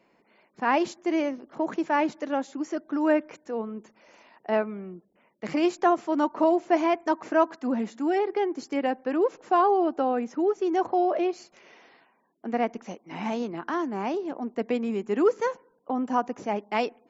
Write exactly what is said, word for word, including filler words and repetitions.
Feister, Küchenfenster rasch rausgeschaut und ähm, der Christoph, der noch geholfen hat, noch gefragt, du, hast du irgend, ist dir jemand aufgefallen, der da ins Haus hineingekommen ist? Und er hat gesagt, nein, nein, ah, nein. Und dann bin ich wieder raus und hat gesagt, nein,